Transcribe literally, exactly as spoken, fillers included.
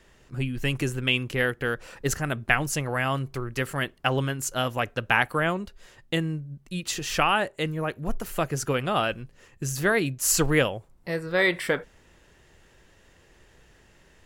who you think is the main character, is kind of bouncing around through different elements of like the background in each shot, and you're like, what the fuck is going on? It's very surreal. It's very trippy.